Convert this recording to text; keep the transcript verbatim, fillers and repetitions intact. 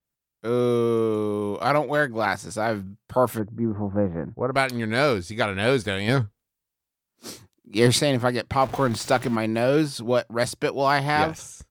Ooh, I don't wear glasses. I have perfect, beautiful vision. What about in your nose? You got a nose, don't you? You're saying if I get popcorn stuck in my nose, what respite will I have? Yes.